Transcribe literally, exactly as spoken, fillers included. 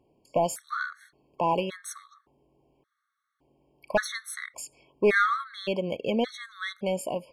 best love, body and soul. Question six. We are all made in the image and likeness of